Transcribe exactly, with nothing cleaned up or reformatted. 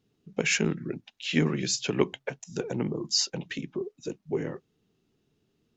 by children curious to look at the animals and people that were